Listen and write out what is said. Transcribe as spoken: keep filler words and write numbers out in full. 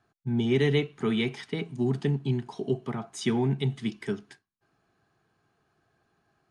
Mehrere Projekte wurden in Kooperation entwickelt.